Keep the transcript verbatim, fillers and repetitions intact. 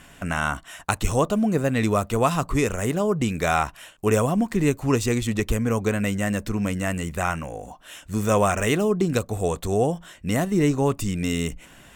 na akihota mũng'ethanĩri wake wa hakuhĩ Raila Odinga ũrĩa wamũkĩrire kura cia gĩcunjĩ kĩa mĩrongo ĩna na inyanya turuma inyanya ithano. Thutha wa Raila Odinga kũhotwo, nĩ athire igoti-inĩ